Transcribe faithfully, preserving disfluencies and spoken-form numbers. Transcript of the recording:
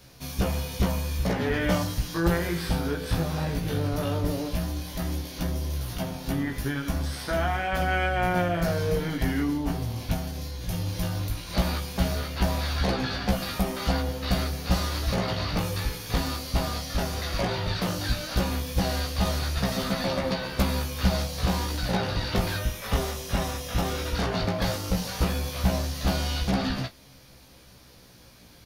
Embrace the tiger deep inside you.